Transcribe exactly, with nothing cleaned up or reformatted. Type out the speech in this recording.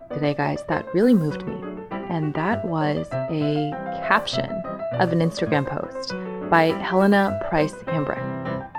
today, guys, that really moved me. And that was a caption of an Instagram post by Helena Price Hambrick.